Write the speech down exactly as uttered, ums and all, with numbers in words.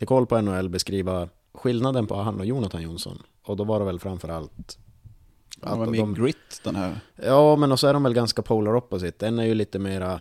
till koll på N H L beskriva skillnaden på han och Jonathan Jonsson. Och då var det väl framförallt att var med de, grit den här. Ja, men också är de väl ganska polar opposite. En är ju lite mera